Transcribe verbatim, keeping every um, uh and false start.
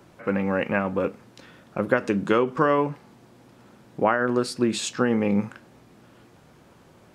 happening right now, but I've got the GoPro wirelessly streaming